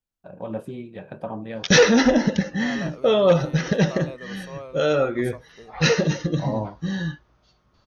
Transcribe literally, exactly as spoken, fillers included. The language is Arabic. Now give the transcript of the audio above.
ولا في حته رمليه وكده؟ لا لا لا، اه. في قطع غيار ده، بس هو اه الموضوع بيبقى جامد. صعب كده. اه.